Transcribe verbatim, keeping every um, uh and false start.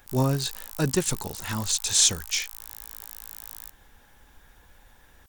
was a difficult house to search.